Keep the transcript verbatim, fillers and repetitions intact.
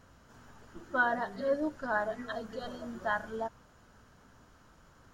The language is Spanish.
Para educar hay que alentar la